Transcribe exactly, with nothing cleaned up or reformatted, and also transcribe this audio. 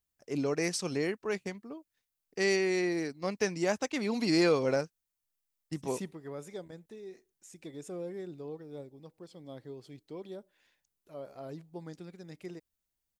El lore de Soler, por ejemplo, eh, no entendía hasta que vi un video, ¿verdad? Sí, Tipo, sí, porque básicamente, si querés saber el lore de algunos personajes o su historia, a- hay momentos en los que tenés que leer